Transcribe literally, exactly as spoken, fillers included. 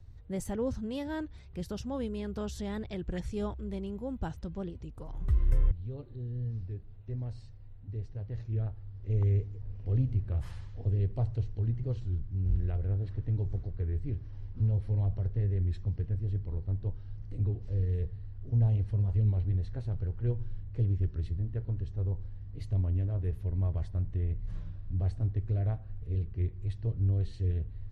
de Salud niegan que estos movimientos sean el precio de ningún pacto político. Yo, eh, de temas de estrategia eh, política o de pactos políticos, la verdad es que tengo poco que decir. No forma parte de mis competencias y por lo tanto tengo eh, una información más bien escasa, pero creo que el vicepresidente ha contestado esta mañana de forma bastante, bastante clara el que esto no es... Eh,